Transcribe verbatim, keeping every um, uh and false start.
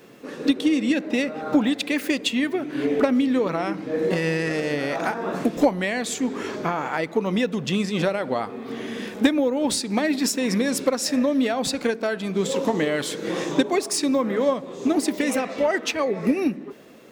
de que iria ter política efetiva para melhorar é, a, o comércio, a, a economia do jeans em Jaraguá. Demorou-se mais de seis meses para se nomear o secretário de Indústria e Comércio. Depois que se nomeou, não se fez aporte algum